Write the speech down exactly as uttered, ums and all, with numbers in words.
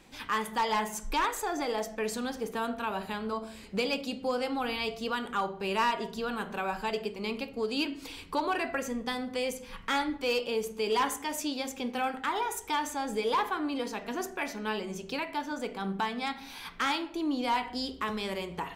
Hasta las casas de las personas que estaban trabajando del equipo de Morena y que iban a operar y que iban a trabajar y que tenían que acudir como representantes ante este, las casillas, que entraron a las casas de la familia, o sea, casas personales, ni siquiera casas de campaña, a intimidar y amedrentar.